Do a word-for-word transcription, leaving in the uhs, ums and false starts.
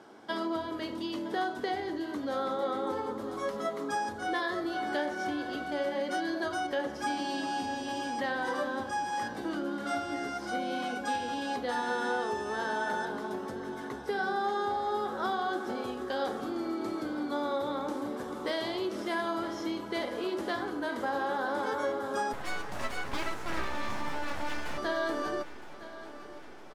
わめき立てるの何かしてるのかしら不思議だわ長時間の電車をしていたならば